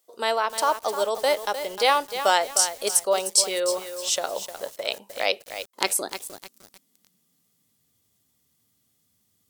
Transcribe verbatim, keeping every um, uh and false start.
my laptop a little bit up and down, but it's going to show the thing, right? Excellent, excellent, excellent.